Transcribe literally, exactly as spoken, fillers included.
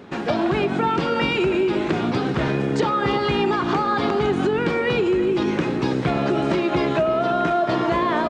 Away from me, don't leave my heart in misery. 'Cause if you go, then I